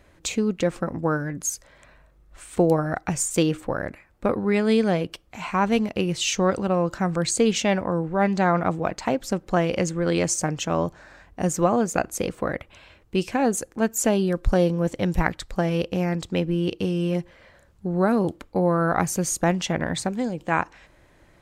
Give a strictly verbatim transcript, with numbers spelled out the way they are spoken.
two different words for a safe word, but really like having a short little conversation or rundown of what types of play is really essential, as well as that safe word. Because let's say you're playing with impact play and maybe a rope or a suspension or something like that.